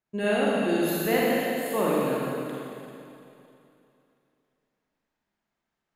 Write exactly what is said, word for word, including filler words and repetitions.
Neur de Sved Foyn.